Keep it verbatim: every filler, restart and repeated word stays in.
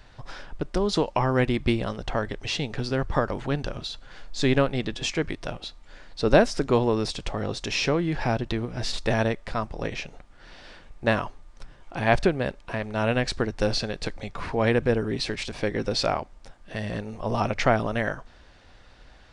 But those will already be on the target machine because they're part of Windows. So you don't need to distribute those. So that's the goal of this tutorial, is to show you how to do a static compilation. Now, I have to admit, I am not an expert at this, and it took me quite a bit of research to figure this out, and a lot of trial and error.